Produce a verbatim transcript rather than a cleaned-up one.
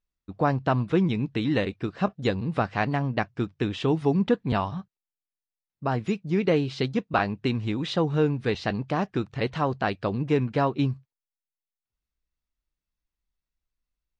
quan tâm với những tỷ lệ cược hấp dẫn và khả năng đặt cược từ số vốn rất nhỏ. Bài viết dưới đây sẽ giúp bạn tìm hiểu sâu hơn về sảnh cá cược thể thao tại cổng game Goin.